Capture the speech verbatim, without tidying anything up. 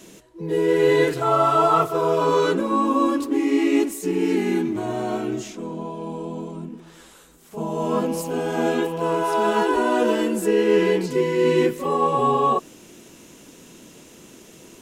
mit Harfen und mit Zimbeln schon. Von zwölf Pölen sind die vor.